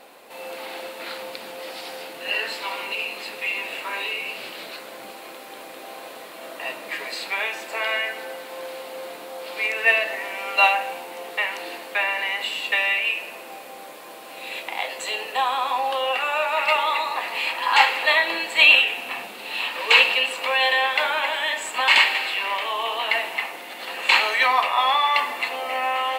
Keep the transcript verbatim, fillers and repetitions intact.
There's no need to be afraid at Christmas time. We let in light and banish shade. And in our world of plenty, we can spread our smile of joy. Throw your arms around